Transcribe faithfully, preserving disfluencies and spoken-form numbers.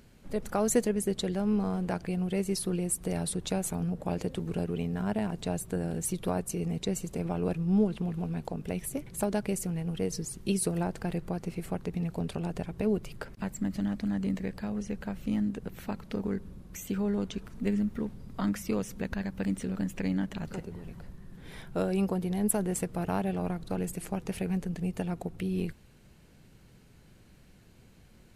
Drept cauze trebuie să celăm dacă enurezisul este asociat sau nu cu alte tulburări urinare. Această situație necesită evaluări mult, mult, mult mai complexe, sau dacă este un enurezus izolat care poate fi foarte bine controlat terapeutic. Ați menționat una dintre cauze ca fiind factorul psihologic, de exemplu anxios, plecarea părinților în străinătate. Categoric. Incontinența de separare la ora actuală este foarte frecvent întâlnită la copii